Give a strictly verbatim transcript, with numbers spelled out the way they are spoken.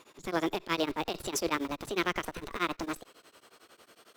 sellaisen epäilijän tai etsijän sydämelle, että sinä rakastat häntä äärettömästi.